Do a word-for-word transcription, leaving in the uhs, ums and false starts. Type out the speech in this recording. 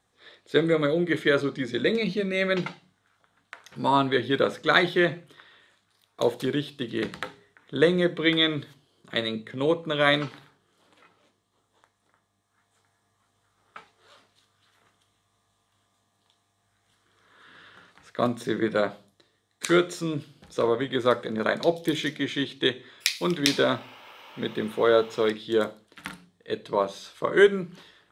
Jetzt, wenn wir mal ungefähr so diese Länge hier nehmen, machen wir hier das Gleiche. Auf die richtige Länge bringen, einen Knoten rein. Das Ganze wieder kürzen. Das ist aber wie gesagt eine rein optische Geschichte. Und wieder mit dem Feuerzeug hier etwas veröden.